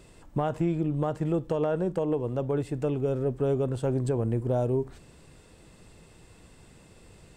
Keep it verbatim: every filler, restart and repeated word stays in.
माथि माथिल्लो तला नै तल्लोभन्दा बढी शीतल गरेर प्रयोग गर्न सकिन्छ भन्ने कुराहरू